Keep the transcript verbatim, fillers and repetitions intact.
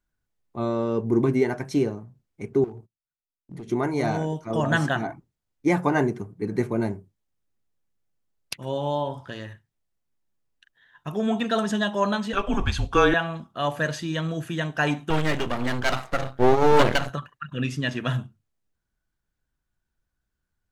eh, berubah jadi anak kecil. Itu. Cuman ya Oh, kalau Conan bisa, kah? ya Conan itu, detektif Conan. Oh, oke ya. Aku mungkin kalau misalnya Conan sih aku lebih suka yang eh, versi yang movie yang Kaito-nya itu Bang, yang karakter bukan Oh, karakter protagonisnya sih Bang.